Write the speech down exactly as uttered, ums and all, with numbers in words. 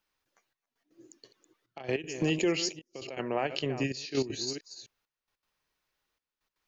I hate sneakers but I'm liking these shoes.